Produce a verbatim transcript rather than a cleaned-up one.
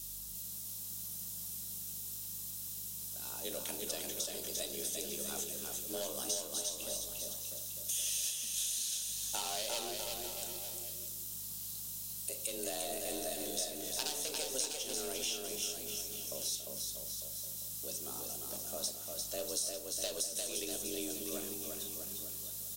Uh, you know, can be dangerous, maybe then you think you have more license to kill. Uh, in, in their, in their music. And I think it was a generation also with Marlon, because there was, there was, there was the feeling of new ground.